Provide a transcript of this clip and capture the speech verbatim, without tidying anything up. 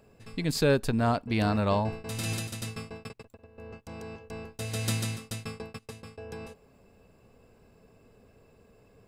You can set it to not be on at all.